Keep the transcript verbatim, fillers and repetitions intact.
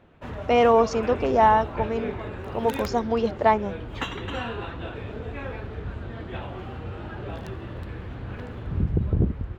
pero siento que ya comen como cosas muy extrañas.